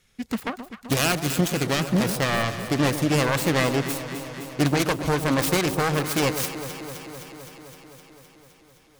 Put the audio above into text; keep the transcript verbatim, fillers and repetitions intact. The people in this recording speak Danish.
Ja, det synes jeg, det gør. Altså, det må jeg sige, det har også været lidt et wake-up call for mig selv i forhold til, at